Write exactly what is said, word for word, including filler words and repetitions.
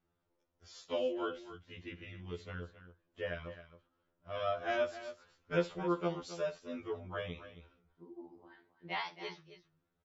stalwart D T P listener, Gav, uh, asks, best horror film set in The Rain. Ooh, that is